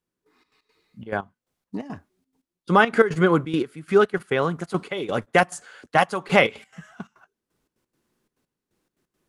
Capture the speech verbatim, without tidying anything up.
Yeah. Yeah. So my encouragement would be, if you feel like you're failing, that's okay. Like that's that's okay.